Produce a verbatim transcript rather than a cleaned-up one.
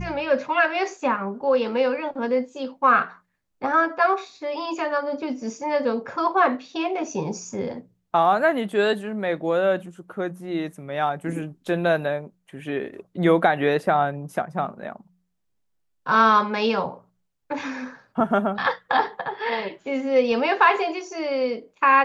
是没有从来没有想过，也没有任何的计划。然后当时印象当中就只是那种科幻片的形式。啊，那你觉得就是美国的，就是科技怎么样？就是真的能，就是有感觉像你想象的那样吗？啊，没有。就是有没有发现，就是他